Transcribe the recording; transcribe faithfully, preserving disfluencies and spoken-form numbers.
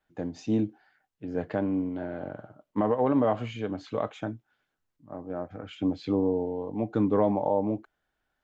تمثيل، اذا كان ما بقول ما بيعرفوش يمثلوا اكشن، ما بيعرفوش يمثلوا، ممكن دراما اه ممكن